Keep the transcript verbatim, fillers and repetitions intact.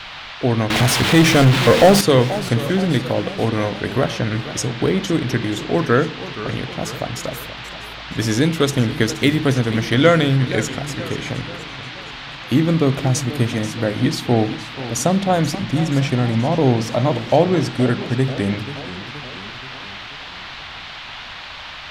Ordinal classification, or also confusingly called ordinal regression, is a way to introduce order when you're classifying stuff. This is interesting because eighty percent of machine learning is classification. Even though classification is very useful, but sometimes these machine learning models are not always good at predicting